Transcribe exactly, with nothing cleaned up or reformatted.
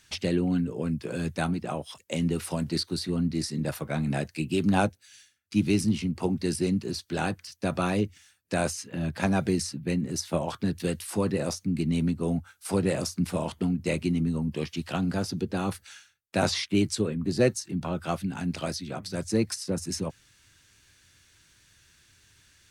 Stellungen und äh, damit auch Ende von Diskussionen, die es in der Vergangenheit gegeben hat. Die wesentlichen Punkte sind, es bleibt dabei, dass äh, Cannabis, wenn es verordnet wird, vor der ersten Genehmigung, vor der ersten Verordnung der Genehmigung durch die Krankenkasse bedarf. Das steht so im Gesetz, im Paragraphen einunddreißig Absatz sechs. Das ist auch